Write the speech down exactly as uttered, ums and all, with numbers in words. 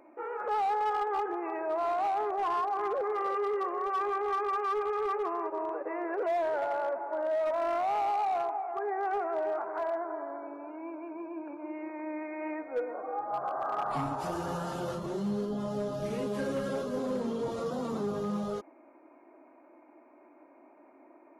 كتاب الله كتاب الله